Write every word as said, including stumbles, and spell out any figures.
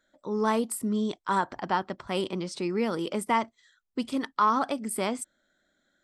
lights me up about the play industry really is that we can all exist